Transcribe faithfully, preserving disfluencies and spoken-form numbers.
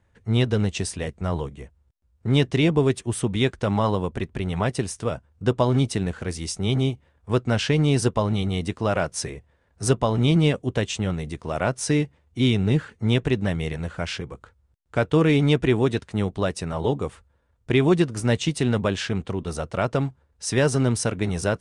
не доначислять налоги. Не требовать у субъекта малого предпринимательства дополнительных разъяснений в отношении заполнения декларации, заполнения уточненной декларации и иных непреднамеренных ошибок, которые не приводят к неуплате налогов, приводят к значительно большим трудозатратам, связанным с организацией